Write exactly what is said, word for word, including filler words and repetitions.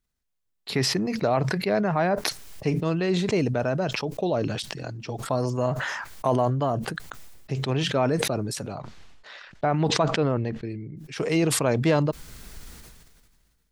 Kesinlikle artık yani hayat teknolojiyle beraber çok kolaylaştı yani. Çok fazla alanda artık teknolojik alet var mesela. Ben mutfaktan örnek vereyim. Şu Airfryer bir anda